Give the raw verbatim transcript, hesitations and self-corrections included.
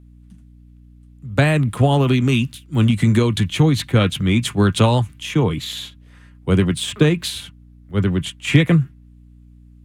bad quality meat when you can go to Choice Cuts Meats where it's all choice. Whether it's steaks, whether it's chicken,